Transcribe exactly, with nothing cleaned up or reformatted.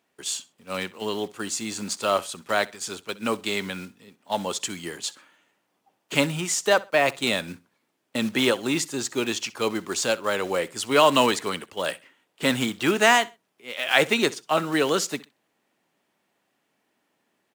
You know, a little preseason stuff, some practices, but no game in, in almost two years. Can he step back in and be at least as good as Jacoby Brissett right away? Because we all know he's going to play. Can he do that? I think it's unrealistic